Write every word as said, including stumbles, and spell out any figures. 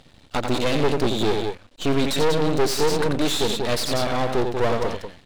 At the end of the year, he returned in the same condition as my other brother,